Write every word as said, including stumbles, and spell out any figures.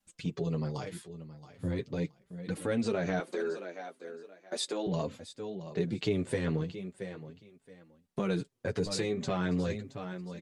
people into my life, right? Like the friends that I have there, I still love. I still love. They became family. But as, at the same time, like